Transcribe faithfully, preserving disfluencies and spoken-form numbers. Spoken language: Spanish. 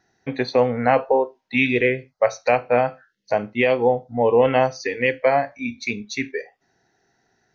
Son Napo, Tigre, Pastaza, Santiago, Morona, Cenepa y Chinchipe.